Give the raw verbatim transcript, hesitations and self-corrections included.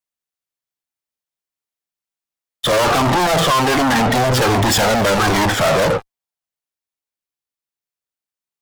So our company was founded in nineteen seventy-seven by my late father.